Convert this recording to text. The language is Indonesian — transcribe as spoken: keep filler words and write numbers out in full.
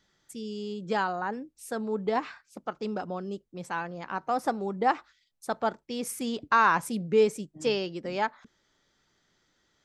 si jalan semudah seperti Mbak Monik misalnya, atau semudah seperti si A, si B, si C gitu ya.